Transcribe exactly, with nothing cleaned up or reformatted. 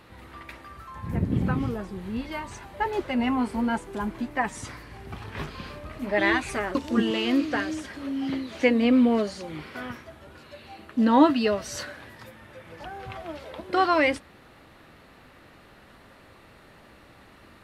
Y aquí estamos las uvillas. También tenemos unas plantitas grasas, suculentas. Tenemos novios. Todo esto.